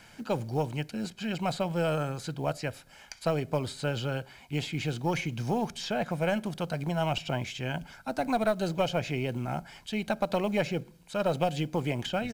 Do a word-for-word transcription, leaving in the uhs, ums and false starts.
Tylko w Głownie to jest przecież masowa sytuacja w całej Polsce, że jeśli się zgłosi dwóch, trzech oferentów, to ta gmina ma szczęście, a tak naprawdę zgłasza się jedna, czyli ta patologia się coraz bardziej powiększa.